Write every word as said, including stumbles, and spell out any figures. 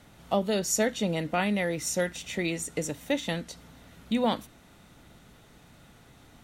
Although searching in binary search trees is efficient, you won't